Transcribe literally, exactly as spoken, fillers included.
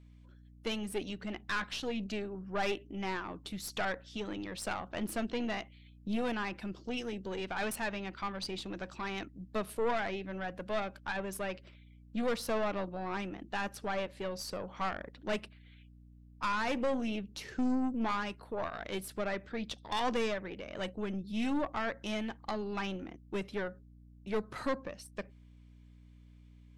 things that you can actually do right now to start healing yourself. And something that you and I completely believe, I was having a conversation with a client before I even read the book. I was like, you are so out of alignment. That's why it feels so hard. Like, I believe to my core, it's what I preach all day, every day. Like, when you are in alignment with your your purpose, the